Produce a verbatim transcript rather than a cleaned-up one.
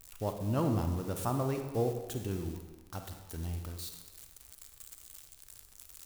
What no man with a family ought to do, added the neighbours.